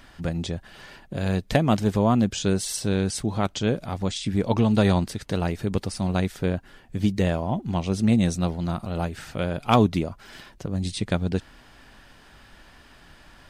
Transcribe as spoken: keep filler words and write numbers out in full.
będzie temat wywołany przez słuchaczy, a właściwie oglądających te live'y, bo to są live'y wideo. Może zmienię znowu na live audio. To będzie ciekawe.